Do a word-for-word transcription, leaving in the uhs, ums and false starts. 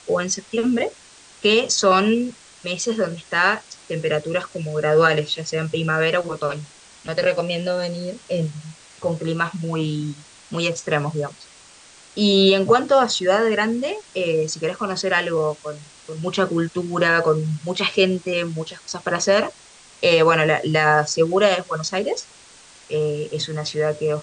o en septiembre, que son meses donde está temperaturas como graduales, ya sea en primavera u otoño. No te recomiendo venir en, con climas muy, muy extremos, digamos. Y en cuanto a ciudad grande, eh, si querés conocer algo con, con mucha cultura, con mucha gente, muchas cosas para hacer, eh, bueno, la, la segura es Buenos Aires. Eh, es una ciudad que